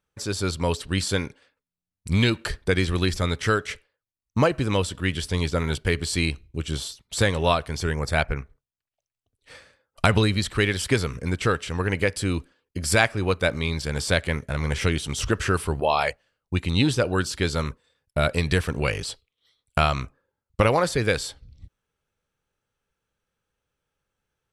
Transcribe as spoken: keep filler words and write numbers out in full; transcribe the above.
Francis's most recent nuke that he's released on the church might be the most egregious thing he's done in his papacy, which is saying a lot considering what's happened. I believe he's created a schism in the church, and we're going to get to exactly what that means in a second, and I'm going to show you some scripture for why we can use that word schism uh, in different ways. Um, but I want to say this.